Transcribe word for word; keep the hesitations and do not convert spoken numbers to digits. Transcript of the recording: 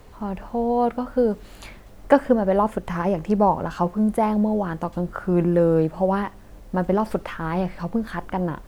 ขอโทษก็คือก็คือมันเป็นรอบสุดท้ายอย่างที่บอกแล้วเขาเพิ่งแจ้งเมื่อวานตอนกลางคืนเลยเพราะว่ามันเป็นรอบสุดท้ายเขาเพิ่งคัดกันอะ